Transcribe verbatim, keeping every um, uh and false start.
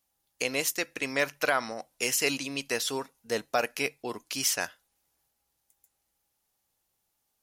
En este primer tramo es el límite sur del Parque Urquiza.